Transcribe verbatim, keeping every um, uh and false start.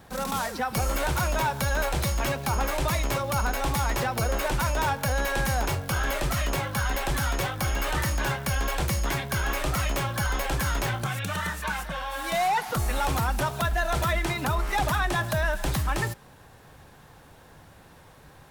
माझ्या भरलं अंगात आणि काळूबाईचं वाहन माझ्या भरलं अंगात ये सुटला माझा पदर बाई मी नव्हते भानात आणि